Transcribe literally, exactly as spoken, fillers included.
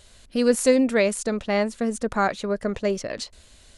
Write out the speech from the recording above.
He was soon dressed and plans for his departure were completed.